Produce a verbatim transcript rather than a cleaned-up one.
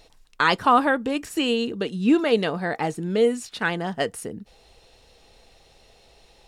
I call her Big C, but you may know her as Miz China Hudson.